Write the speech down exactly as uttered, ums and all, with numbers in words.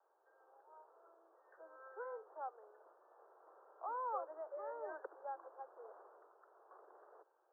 There's a train coming. Oh, the area, you got to protect it.